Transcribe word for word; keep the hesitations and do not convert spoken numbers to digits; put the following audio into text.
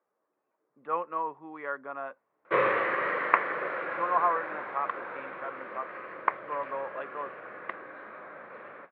Don't know who we are gonna. Don't know how we're gonna top this game. Try to top score a goal like those.